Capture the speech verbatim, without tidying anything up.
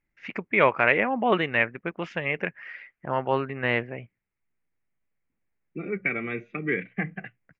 fica pior, cara. Aí é uma bola de neve. Depois que você entra, é uma bola de neve, velho. Não, cara, mas sabe,